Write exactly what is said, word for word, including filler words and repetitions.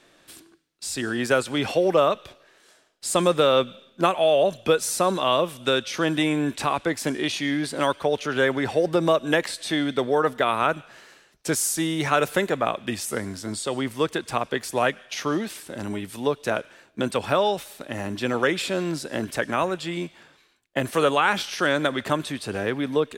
series as we hold up some of the, not all, but some of the trending topics and issues in our culture today. We hold them up next to the Word of God to see how to think about these things. And so we've looked at topics like truth, and we've looked at mental health and generations and technology. And for the last trend that we come to today, we look